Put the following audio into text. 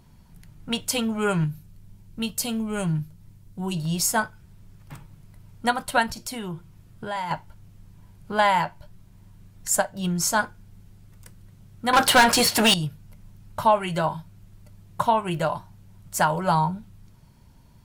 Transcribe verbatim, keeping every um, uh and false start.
meeting room, meeting room, 會議室。Number twenty-two, lab, lab, 實驗室。Number twenty-three, corridor, corridor, 走廊。